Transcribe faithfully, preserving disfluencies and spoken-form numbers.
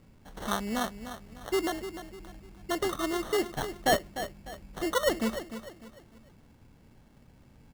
ฉันน่ะคือมันมันเป็นความรู้สึกอะแต่แต่ฉันก็ไม่